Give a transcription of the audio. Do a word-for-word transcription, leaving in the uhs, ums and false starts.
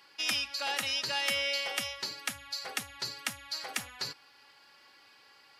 कर गए।